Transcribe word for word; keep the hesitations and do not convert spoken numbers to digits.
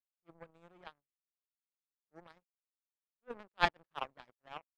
ทีมวันนี้หรือยังรู้ไหมเรื่องมันกลายเป็นข่าวใหญ่ไปแล้ว